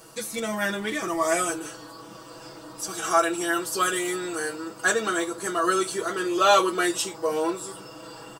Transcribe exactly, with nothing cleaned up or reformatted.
Just, you know, random video in a while, and it's fucking hot in here. I'm sweating, and I think my makeup came out really cute. I'm in love with my cheekbones.